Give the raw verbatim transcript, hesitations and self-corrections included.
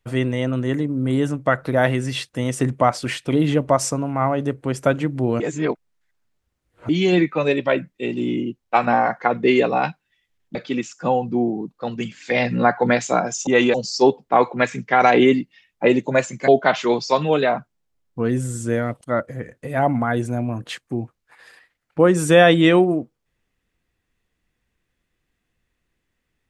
veneno nele mesmo pra criar resistência. Ele passa os três dias passando mal e depois tá de boa. Quer dizer, e ele, quando ele vai, ele tá na cadeia lá, aqueles cão do cão do inferno lá, começa a se aí um solto e tal, começa a encarar ele, aí ele começa a encarar o cachorro só no olhar. Pois é, uma tra- é é a mais, né, mano? Tipo, pois é, aí eu